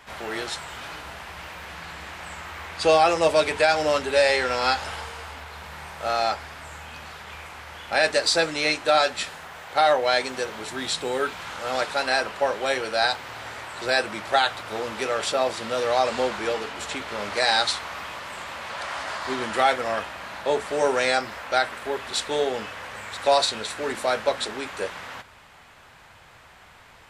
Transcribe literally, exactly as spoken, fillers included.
for you. So I don't know if I'll get that one on today or not. Uh, I had that seventy-eight Dodge Power Wagon that was restored. Well, I kind of had to part way with that because I had to be practical and get ourselves another automobile that was cheaper on gas. We've been driving our oh four Ram back and forth to school, and it's costing us forty-five bucks a week to